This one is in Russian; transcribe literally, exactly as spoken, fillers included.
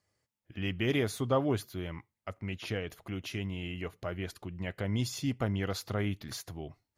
Либерия с удовольствием отмечает включение ее в повестку дня Комиссии по миростроительству.